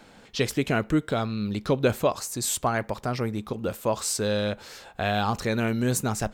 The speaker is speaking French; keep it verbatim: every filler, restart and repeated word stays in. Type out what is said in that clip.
J'explique un peu comme les courbes de force. C'est super important de jouer avec des courbes de force, euh, euh, entraîner un muscle dans sa